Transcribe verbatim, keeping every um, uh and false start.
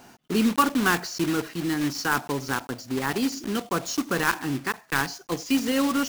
L'import màxim a finançar pels àpats diaris no pot superar en cap cas els sis euros